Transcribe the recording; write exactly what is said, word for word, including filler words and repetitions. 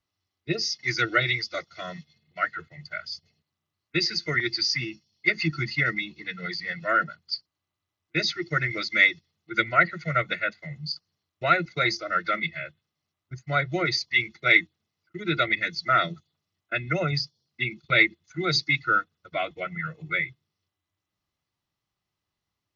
This is a Ratings dot com microphone test. This is for you to see if you could hear me in a noisy environment. This recording was made with a microphone of the headphones while placed on our dummy head, with my voice being played through the dummy head's mouth and noise being played through a speaker about one meter away.